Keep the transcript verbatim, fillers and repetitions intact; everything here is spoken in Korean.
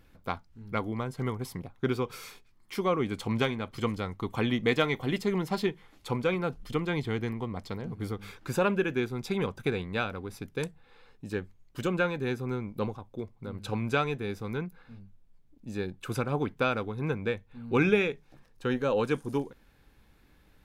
라고만 음. 설명을 했습니다. 그래서 추가로 이제 점장이나 부점장 그 관리 매장의 관리 책임은 사실 점장이나 부점장이 져야 되는 건 맞잖아요. 그래서 그 사람들에 대해서는 책임이 어떻게 돼 있냐라고 했을 때 이제 부점장에 대해서는 넘어갔고 그다음에 음. 점장에 대해서는 음. 이제 조사를 하고 있다라고 했는데 음. 원래 저희가 어제 보도